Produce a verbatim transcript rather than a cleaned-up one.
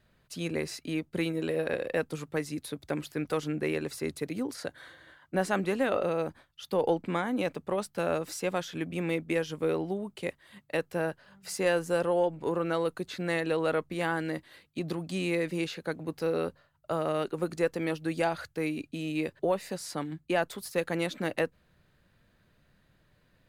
и приняли эту же позицию, потому что им тоже надоели все эти рилсы. На самом деле, что old money — это просто все ваши любимые бежевые луки, это все The Rob, Брунелло Кучинелли, Лора Пьяны и другие вещи, как будто э, вы где-то между яхтой и офисом. И отсутствие, конечно, это